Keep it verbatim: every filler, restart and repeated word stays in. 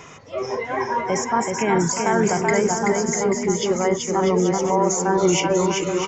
Espace quinze, salle d'accueil, centre socio-culturel, salon micro, salle de judo.